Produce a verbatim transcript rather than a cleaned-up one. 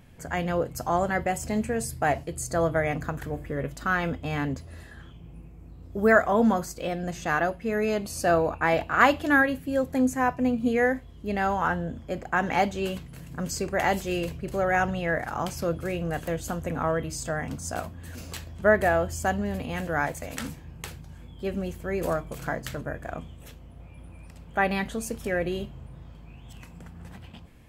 I know it's all in our best interest, but it's still a very uncomfortable period of time, and we're almost in the shadow period, so I, I can already feel things happening here, you know, on it, I'm edgy, I'm super edgy. People around me are also agreeing that there's something already stirring. So Virgo, Sun, Moon, and Rising. Give me three oracle cards for Virgo. Financial security,